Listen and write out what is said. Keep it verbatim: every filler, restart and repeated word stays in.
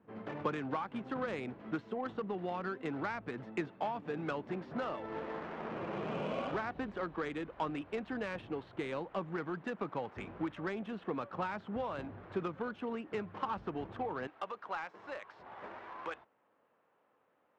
But in rocky terrain, the source of the water in rapids is often melting snow. Rapids are graded on the international scale of river difficulty, which ranges from a class one to the virtually impossible torrent of a class six. But